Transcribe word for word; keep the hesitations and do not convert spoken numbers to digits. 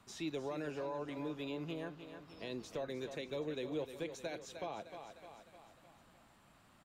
See, the runners are already moving in here and starting to take over. They will fix that spot.